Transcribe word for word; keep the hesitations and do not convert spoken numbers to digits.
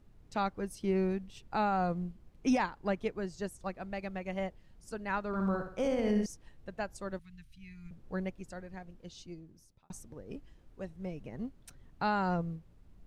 talk was huge. Um, yeah, like it was just like a mega, mega hit. So now the rumor is that that's sort of when the feud, where Nicki started having issues possibly with Megan. Um,